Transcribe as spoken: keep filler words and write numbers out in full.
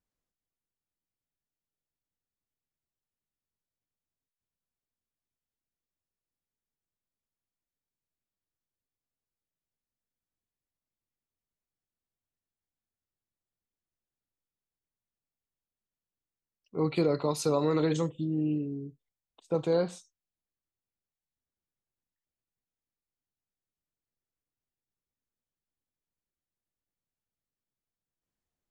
Ok, d'accord. C'est vraiment une région qui, qui t'intéresse?